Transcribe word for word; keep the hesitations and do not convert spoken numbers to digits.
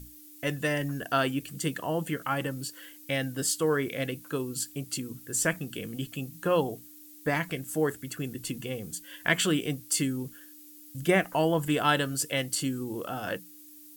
and then uh, you can take all of your items and the story, and it goes into the second game, and you can go back and forth between the two games. Actually, in, to get all of the items and to uh,